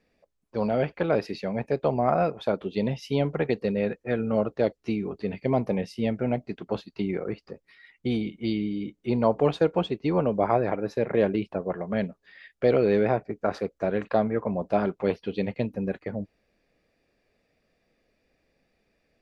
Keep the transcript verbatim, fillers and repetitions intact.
De una vez que la decisión esté tomada, o sea, tú tienes siempre que tener el norte activo, tienes que mantener siempre una actitud positiva, ¿viste? Y, y, y no por ser positivo no vas a dejar de ser realista, por lo menos, pero debes ace- aceptar el cambio como tal, pues tú tienes que entender que es un